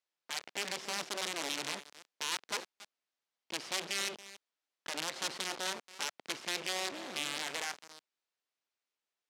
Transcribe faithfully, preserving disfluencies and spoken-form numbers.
आपके विशेष में नहीं है। आप किसी भी कन्वर्सेशन को, आप किसी भी अगर आप